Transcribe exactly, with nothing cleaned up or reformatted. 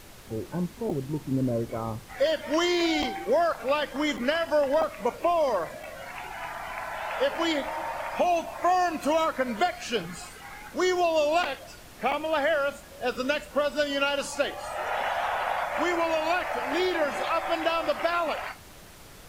and forward-looking America. If we work like we've never worked before, if we hold firm to our convictions, we will elect Kamala Harris as the next President of the United States. We will elect leaders up and down the ballot